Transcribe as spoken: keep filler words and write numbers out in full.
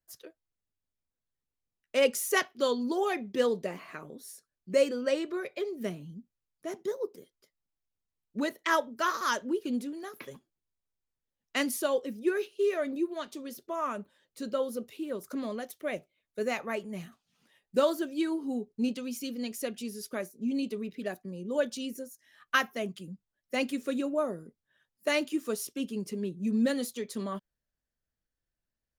Except the Lord build the house, they labor in vain that build it. Without God, we can do nothing. And so if you're here and you want to respond to those appeals, come on, let's pray for that right now. Those of you who need to receive and accept Jesus Christ, you need to repeat after me. Lord Jesus, I thank you. Thank you for your word. Thank you for speaking to me. You ministered to my